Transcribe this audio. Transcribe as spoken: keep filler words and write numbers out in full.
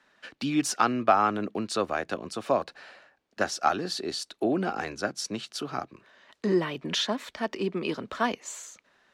Deals anbahnen und so weiter und so fort. Das alles ist ohne Einsatz nicht zu haben. Leidenschaft hat eben ihren Preis.